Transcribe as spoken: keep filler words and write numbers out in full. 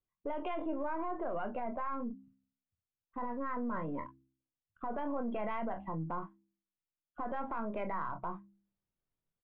แล้วแกคิดว่าถ้าเกิดว่าแกจ้างพนักงานใหม่อ่ะเขาจะทนแกได้แบบฉันปะเขาจะฟังแกด่าปะ